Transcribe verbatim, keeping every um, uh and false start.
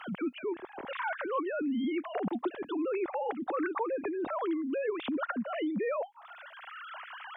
그러면 이 거북 같은 정도의 거북권을 거래되는 상황이 매우 심각한 사이인데요.